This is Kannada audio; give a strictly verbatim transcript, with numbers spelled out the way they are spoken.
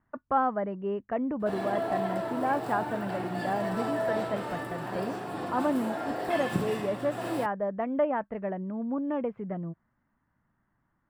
ಹರಪ್ಪಾ-ವರೆಗೆ ಕಂಡುಬರುವ ತನ್ನ ಶಿಲಾಶಾಸನಗಳಿಂದ ದೃಢೀಕರಿಸಲ್ಪಟ್ಟಂತೆ, ಅವನು ಉತ್ತರಕ್ಕೆ ಯಶಸ್ವಿಯಾದ ದಂಡಯಾತ್ರೆಗಳನ್ನು ಮುನ್ನಡೆಸಿದನು.